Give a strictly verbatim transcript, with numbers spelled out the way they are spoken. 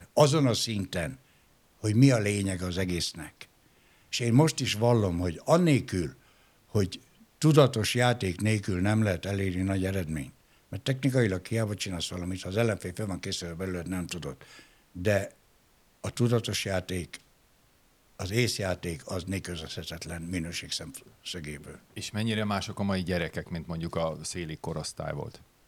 azon a szinten, hogy mi a lényeg az egésznek. És én most is vallom, hogy annélkül, hogy tudatos játék nélkül nem lehet elérni nagy eredményt. Mert technikailag hiába csinálsz valamit, ha az ellenfél fel van készülve belőled, nem tudod. De a tudatos játék, az észjáték az nélkülözhetetlen minőség szemszögéből. És mennyire mások a mai gyerekek, mint mondjuk a széli korosztály volt?